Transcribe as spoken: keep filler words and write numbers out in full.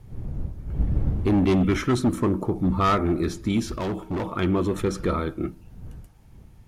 In den Beschlüssen von Kopenhagen ist dies auch noch einmal so festgehalten.